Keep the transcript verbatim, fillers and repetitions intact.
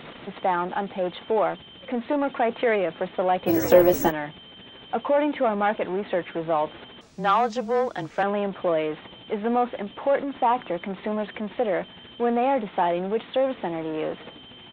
is found on page four, Consumer Criteria for Selecting a Service Center. According to our market research results, knowledgeable and friendly employees is the most important factor consumers consider when they are deciding which service center to use.